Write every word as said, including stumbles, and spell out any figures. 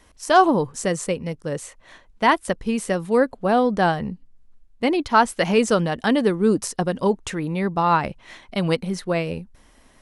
"So," says Saint Nicholas, "that's a piece of work well done." Then he tossed the hazelnut under the roots of an oak tree nearby and went his way.